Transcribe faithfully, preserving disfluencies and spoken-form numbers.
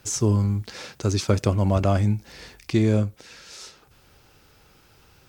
so, dass ich vielleicht auch nochmal dahin gehe.